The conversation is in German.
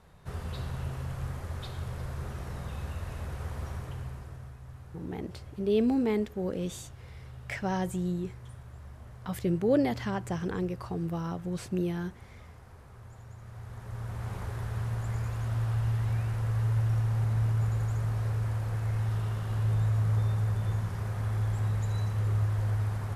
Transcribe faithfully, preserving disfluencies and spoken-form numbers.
Moment. In dem Moment, wo ich quasi auf dem Boden der Tatsachen angekommen war, wo es mir